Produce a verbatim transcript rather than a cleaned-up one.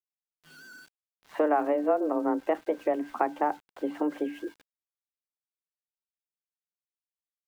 Cela résonne dans un perpétuel fracas qui s'amplifie.